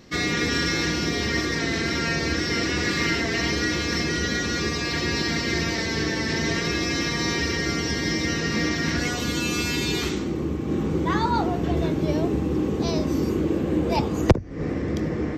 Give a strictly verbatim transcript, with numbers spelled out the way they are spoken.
Now what we're gonna do is this.